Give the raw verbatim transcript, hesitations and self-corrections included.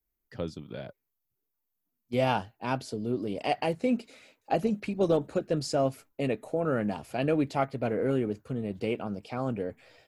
because of that. Yeah, absolutely. I, I think I think people don't put themselves in a corner enough. I know we talked about it earlier with putting a date on the calendar,